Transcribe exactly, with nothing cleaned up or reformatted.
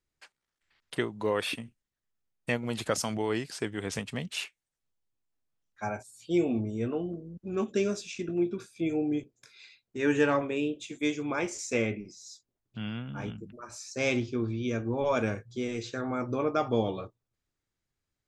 que eu goste. Tem alguma indicação boa aí que você viu recentemente? Cara, filme, eu não, não tenho assistido muito filme. Eu geralmente vejo mais séries. Aí tem Hum, uma série que eu vi agora que é chama Dona da Bola.